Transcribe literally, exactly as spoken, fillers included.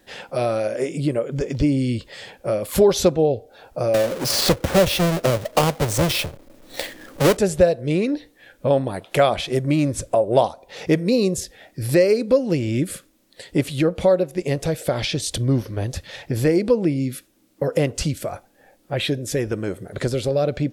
Uh, you know, the, the uh, forcible uh, suppression of opposition. What does that mean? Oh my gosh, it means a lot. It means they believe, if you're part of the anti-fascist movement, they believe, or Antifa, I shouldn't say the movement, because there's a lot of people